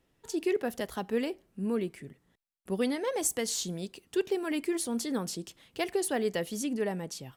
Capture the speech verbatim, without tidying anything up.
Les particules peuvent être appelées molécules. Pour une même espèce chimique, toutes les molécules sont identiques, quel que soit l'état physique de la matière.